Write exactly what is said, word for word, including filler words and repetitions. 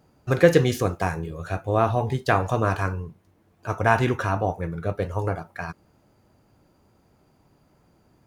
มันก็จะมีส่วนต่างอยู่อะครับ เพราะว่าห้องที่จองเข้ามาทาง Agoda ที่ลูกค้าบอกเนี่ย มันก็เป็นห้องระดับกลาง